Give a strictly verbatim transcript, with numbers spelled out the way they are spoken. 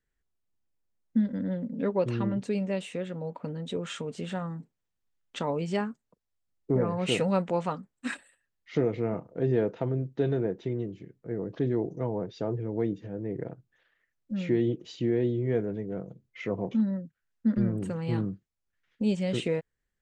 嗯嗯嗯，如果他们嗯，最近在学什么，我可能就手机上找一下，然对，后循是环播放。是的，是的，而且他们真的得听进去。哎呦，这就让我想起了我以前那个嗯学音学音乐的那个时候。嗯嗯嗯，怎么样？嗯嗯。你以前就学？